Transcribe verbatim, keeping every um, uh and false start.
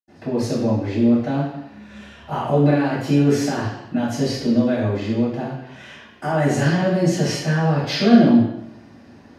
spôsobom života a obrátil sa na cestu nového života, ale zároveň sa stáva členom